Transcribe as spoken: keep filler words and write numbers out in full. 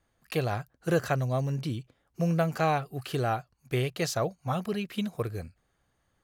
उकेला रोखा नङामोन दि मुंदांखा उखिला बे केसाव माबोरै फिन हरगोन।